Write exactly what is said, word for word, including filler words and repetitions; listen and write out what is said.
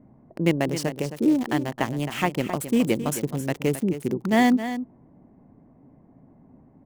مما لا شك فيه أن تعيين حاكم أصلي بالمصرف المركزي في لبنان